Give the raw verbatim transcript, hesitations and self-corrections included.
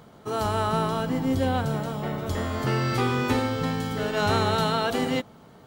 La, di, di, da.